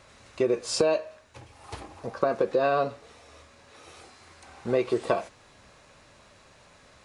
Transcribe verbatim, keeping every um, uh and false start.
get it set and clamp it down, make your cut.